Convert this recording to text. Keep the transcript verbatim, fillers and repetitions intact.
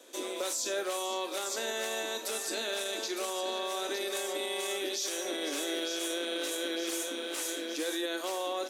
پس چرا غم تو تکراری نمیشه؟ گریه ها